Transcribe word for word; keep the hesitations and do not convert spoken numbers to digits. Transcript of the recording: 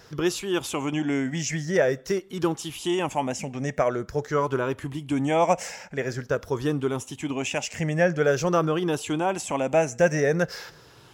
Bressuire, survenu le huit juillet, a été identifié. Information donnée par le procureur de la République de Niort. Les résultats proviennent de l'Institut de recherche criminelle de la Gendarmerie nationale sur la base d'A D N.